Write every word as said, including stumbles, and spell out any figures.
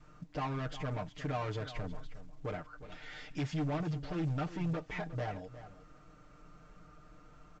dollar extra a month, two dollars extra a month, whatever. If you wanted to play nothing but Pet Battle,